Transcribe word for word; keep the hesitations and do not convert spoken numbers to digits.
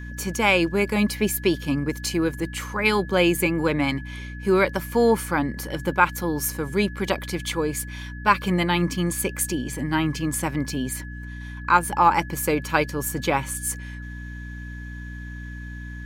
Today, we're going to be speaking with two of the trailblazing women who were at the forefront of the battles for reproductive choice back in the nineteen sixties and nineteen seventies. As our episode title suggests,